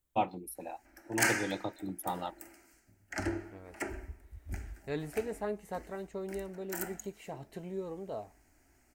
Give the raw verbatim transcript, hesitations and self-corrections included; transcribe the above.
vardı mesela. Ona da böyle katılım sağlardı. Evet. Ya lisede sanki satranç oynayan böyle bir iki kişi hatırlıyorum da.